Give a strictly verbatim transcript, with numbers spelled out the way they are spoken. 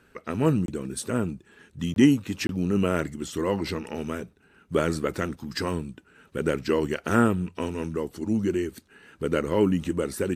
و امان می‌دانستند دیده‌ای که چگونه مرگ به سراغشان آمد و از وطن کوچاند و در جای امن آنان را فرو گرفت و در حالی که بر سر